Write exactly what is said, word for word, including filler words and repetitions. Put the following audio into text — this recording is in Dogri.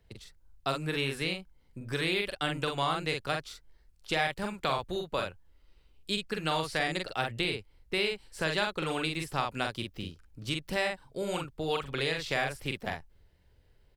अंग्रेज़ें ग्रेट अंडमान दे कच्छ चैठम टापू पर इक नौसैनिक अड्डे ते स'जा कलोनी दी स्थापना कीती, जित्थै हून पोर्ट ब्लेयर शैह्‌र स्थित ऐ।